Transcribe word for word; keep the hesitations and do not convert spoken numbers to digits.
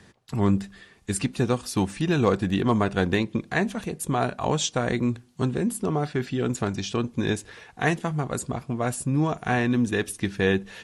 Und es gibt ja doch so viele Leute, die immer mal dran denken, einfach jetzt mal aussteigen und wenn es nur mal für vierundzwanzig Stunden ist, einfach mal was machen, was nur einem selbst gefällt,